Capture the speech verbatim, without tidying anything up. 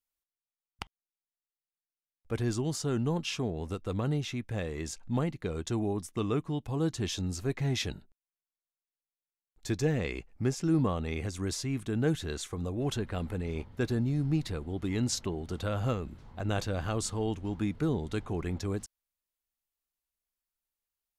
but is also not sure that the money she pays might go towards the local politician's vacation. Today, Miss Lumani has received a notice from the water company that a new meter will be installed at her home and that her household will be billed according to its